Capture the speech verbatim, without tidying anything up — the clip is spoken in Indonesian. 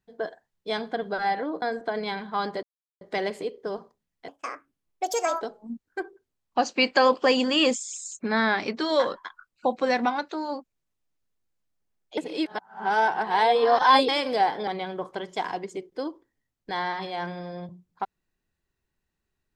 yang terbaru nonton yang Haunted Palace itu. Lucu tuh. Hospital Playlist. Nah, itu populer banget tuh. Ayo, ayo enggak enggak yang Dokter Cha abis itu. Nah, yang